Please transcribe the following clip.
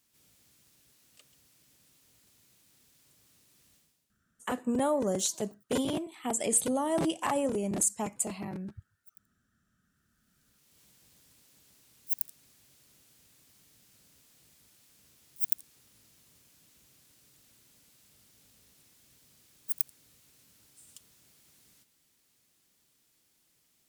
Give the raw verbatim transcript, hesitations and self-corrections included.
Acknowledged that Bean has a slightly alien aspect to him.